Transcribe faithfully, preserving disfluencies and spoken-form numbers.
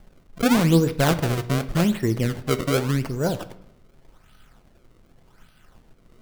Then I'll move us back over to the pine tree again so that we have room to rest.